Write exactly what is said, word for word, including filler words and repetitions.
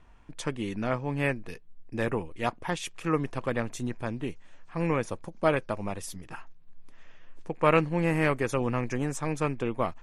척이 이날 홍해 내로 약 팔십 킬로미터가량 진입한 뒤 항로에서 폭발했다고 말했습니다. 폭발은 홍해 해역에서 운항 중인 상선들과